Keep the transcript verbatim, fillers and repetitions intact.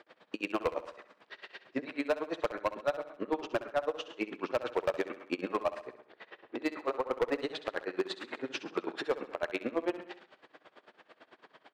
y no lo hace. Tiene que ayudarles para encontrar nuevos mercados e impulsar la exportación, y no lo hace. Tiene que colaborar con ellas para que diversifiquen su producción, para que innoven